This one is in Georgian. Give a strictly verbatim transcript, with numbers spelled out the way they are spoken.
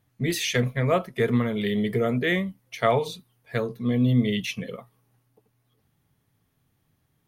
მის შემქმნელად გერმანელი იმიგრანტი ჩარლზ ფელტმენი მიიჩნევა.